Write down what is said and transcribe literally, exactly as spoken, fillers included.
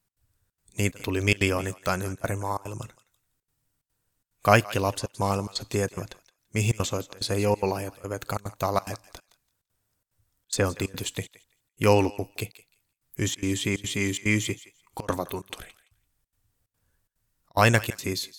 Niitä tuli miljoonittain ympäri maailman. Kaikki lapset maailmassa tietävät, mihin osoitteeseen joululahjatoiveet kannattaa lähettää. Se on tietysti joulupukki yhdeksän yhdeksän yhdeksän yhdeksän yhdeksän korvatunturi. Ainakin siis